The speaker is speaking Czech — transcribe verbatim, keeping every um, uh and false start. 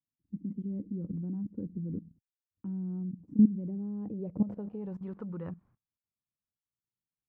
Myslím si, že jo, dvanáctou epizodu. A jsem zvědavá, jak moc velký rozdíl to bude.